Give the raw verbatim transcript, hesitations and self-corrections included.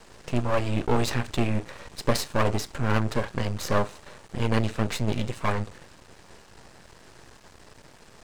T Y, you always have to specify this parameter named self in any function that you define.